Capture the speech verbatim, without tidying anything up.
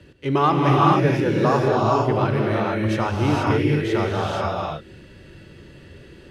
امام مہدی رضی اللہ عنہ کے بارے میں مشاہیر کے ارشادات۔